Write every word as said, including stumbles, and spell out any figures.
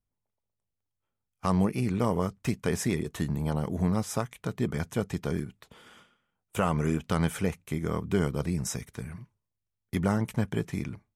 Han mår illa av att titta i serietidningarna och hon har sagt att det är bättre att titta ut. Framrutan är fläckig av dödade insekter. Ibland knäpper det till.